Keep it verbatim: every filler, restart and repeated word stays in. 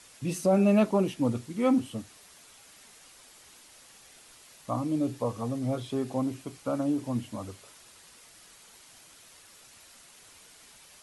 Biz seninle ne konuşmadık biliyor musun? Tahmin et bakalım, her şeyi konuştuk da neyi konuşmadık?